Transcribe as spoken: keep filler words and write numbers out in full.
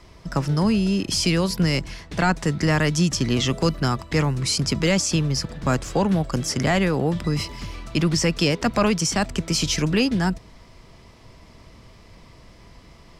но и серьезные траты для родителей. Ежегодно к первому сентября семьи закупают форму, канцелярию, обувь и рюкзаки. Это порой десятки тысяч рублей на